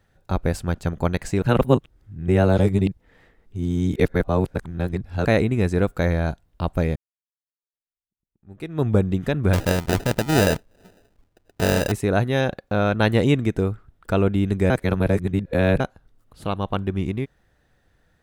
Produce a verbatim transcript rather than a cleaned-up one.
apa ya, semacam koneksi kan Rob dia larang ini di F P Paut nangin hal kayak ini nggak sih Rob, kayak apa ya, mungkin membandingkan bahasa Inggrisnya tapi ya uh, istilahnya uh, nanyain gitu kalau di negara kayak nomor gede uh, selama pandemi ini